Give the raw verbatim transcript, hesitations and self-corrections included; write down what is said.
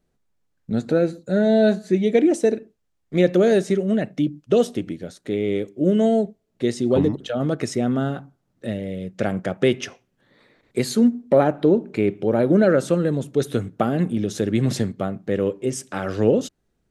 Nuestras, ah, se llegaría a ser, mira, te voy a decir una tip, dos típicas, que uno que es igual de ¿Cómo? Cochabamba que se llama eh, trancapecho. Es un plato que por alguna razón lo hemos puesto en pan y lo servimos en pan, pero es arroz